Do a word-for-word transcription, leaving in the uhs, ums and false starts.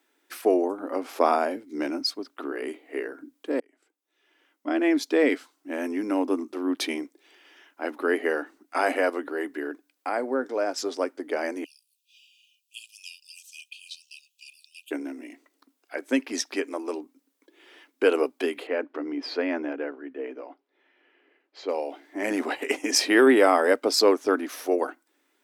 Four of five minutes with gray hair Dave. My name's Dave, and you know the, the routine. I have gray hair. I have a gray beard. I wear glasses like the guy in the... Even though I think he's a little better looking than me. I think he's getting a little bit of a big head from me saying that every day, though. So, anyways, here we are, episode thirty-four.